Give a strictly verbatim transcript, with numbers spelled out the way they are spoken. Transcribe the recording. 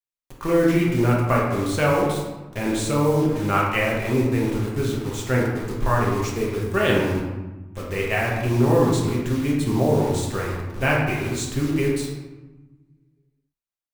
Clergy do not fight themselves, and so do not add anything to the physical strength of the party which they befriend, but they add enormously to its moral strength, that is, to its